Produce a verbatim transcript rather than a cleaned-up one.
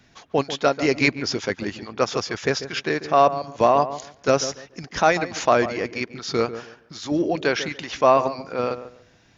und dann die Ergebnisse verglichen. Und das, was wir festgestellt haben, war, dass in keinem Fall die Ergebnisse so unterschiedlich waren,